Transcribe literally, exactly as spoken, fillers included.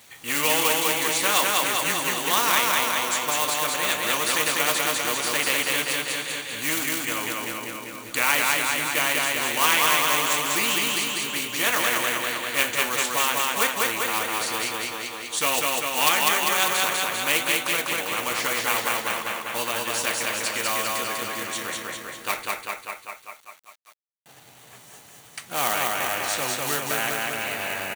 You owe it to yourself. You rely on those calls coming in. Real estate investors, real estate agents, you, you, you know, guys, you guys rely on those leads to be generated and to respond quickly, obviously. So, on your website, make it clickable. I'm going to show you how right now. Hold on just a second. Let's get on to the computer screen. Talk, talk, talk, talk, talk, talk, talk, talk. All right, all right. So, so we're back.